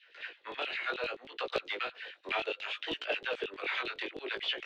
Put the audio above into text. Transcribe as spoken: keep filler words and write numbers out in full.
مرحلة متقدمة بعد تحقيق أهداف المرحلة الأولى بشكل